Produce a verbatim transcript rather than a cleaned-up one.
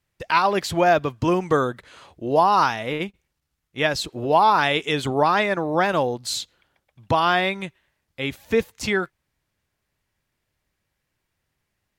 Alex Webb of Bloomberg, why, yes, why is Ryan Reynolds buying a fifth-tier